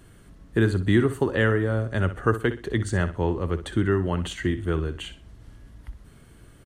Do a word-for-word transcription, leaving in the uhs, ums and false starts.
It is a beautiful area and a perfect example of a Tudor one-street village.